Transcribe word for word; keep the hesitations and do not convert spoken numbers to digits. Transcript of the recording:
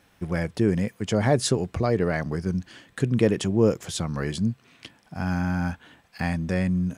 way of doing it, which I had sort of played around with and couldn't get it to work for some reason. Uh, and then